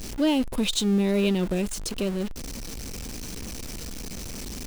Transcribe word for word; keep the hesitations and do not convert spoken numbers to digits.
Where? Questioned Mary and Alberta together.